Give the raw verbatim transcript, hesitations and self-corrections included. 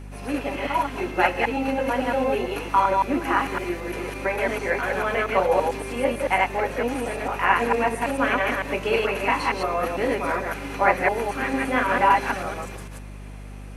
We can help you by getting you the money you'll need. All you have to do is bring your unwanted goals. See us at fourteen Central Avenue, West Atlanta, the Gateway Fashion Mall of Bismarck, or at mobile times now dot com.